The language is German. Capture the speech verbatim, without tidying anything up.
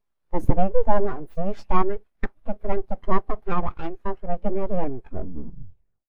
dass Regenwürmer und Seesterne abgetrennte Körperteile einfach regenerieren können.